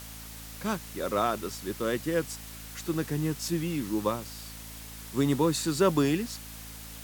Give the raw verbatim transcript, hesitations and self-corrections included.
Как я рада, святой отец, что наконец вижу вас. Вы, небось, забылись?